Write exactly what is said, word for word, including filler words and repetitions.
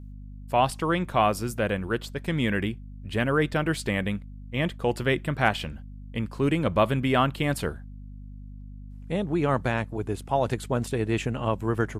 fostering causes that enrich the community, generate understanding, and cultivate compassion, including above and beyond cancer. And we are back with this Politics Wednesday edition of River to